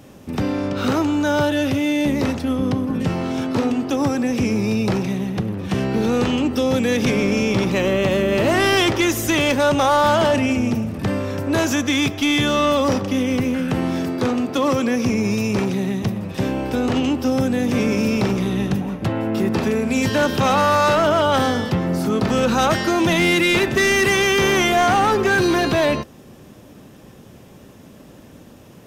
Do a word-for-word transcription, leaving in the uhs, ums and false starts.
हम ना रहे जो हम तो नहीं है, हम तो नहीं है किससे हमारी नजदीकियों के कम तो नहीं है, कम तो नहीं है। कितनी दफा सुबह को मेरी तेरे आंगन में बैठ